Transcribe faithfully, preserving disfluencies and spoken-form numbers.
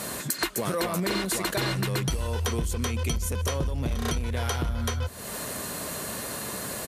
Cuando, cuando yo cruzo mi quince todos me miran.